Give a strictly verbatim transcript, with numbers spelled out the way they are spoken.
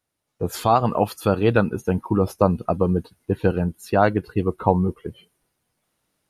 Das Fahren auf zwei Rädern ist ein cooler Stunt, aber mit Differentialgetriebe kaum möglich.